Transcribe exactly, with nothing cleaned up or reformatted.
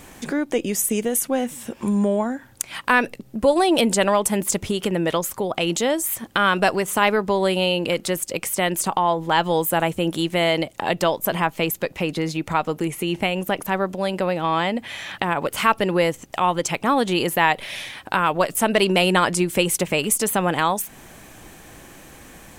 Group that you see this with more? Um, bullying in general tends to peak in the middle school ages, um, but with cyberbullying, it just extends to all levels that I think even adults that have Facebook pages, you probably see things like cyberbullying going on. Uh, what's happened with all the technology is that uh, what somebody may not do face-to-face to someone else,